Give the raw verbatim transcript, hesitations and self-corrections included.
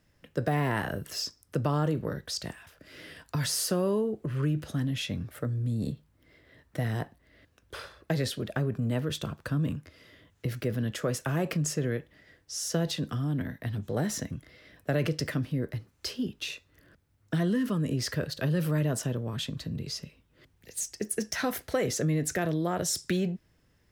The baths, the bodywork staff are so replenishing for me that I just would, I would never stop coming if given a choice. I consider it such an honor and a blessing that I get to come here and teach. I live on the East Coast. I live right outside of Washington, D C It's it's a tough place. I mean, it's got a lot of speed